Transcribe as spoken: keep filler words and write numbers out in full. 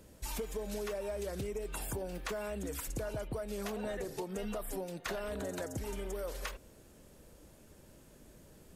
Pepo muyaya ya nire kufonkane. Futala kwani huna rebo memba fonkane. Na bini well